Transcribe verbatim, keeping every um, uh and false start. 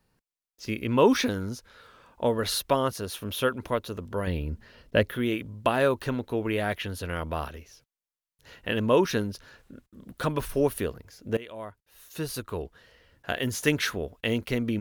See, emotions are responses from certain parts of the brain that create biochemical reactions in our bodies. And emotions come before feelings. They are physical, uh, instinctual, and can be